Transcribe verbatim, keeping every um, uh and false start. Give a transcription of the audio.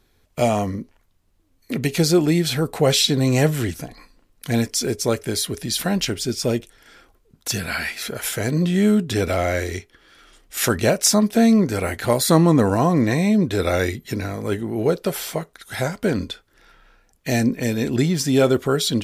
Um, because it leaves her questioning everything. And it's, it's like this with these friendships. It's like, did I offend you? Did I forget something? Did I call someone the wrong name? Did I, you know, like, what the fuck happened? And, and it leaves the other person